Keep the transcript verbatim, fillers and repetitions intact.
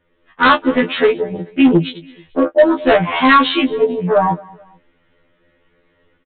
after the treatment was finished, but also how she's living her life